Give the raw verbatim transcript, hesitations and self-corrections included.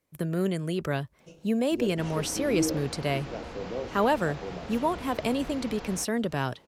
the moon in Libra, you may be in a more serious mood today. However, you won't have anything to be concerned about,